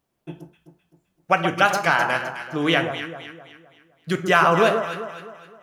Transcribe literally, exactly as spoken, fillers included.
วันหยุดราชการนะรู้ยังหยุดยาวด้วย